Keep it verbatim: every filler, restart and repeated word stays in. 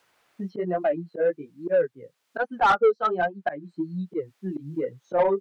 四千两百一十二点一二点，纳斯达克上扬一百一十一点四零点，收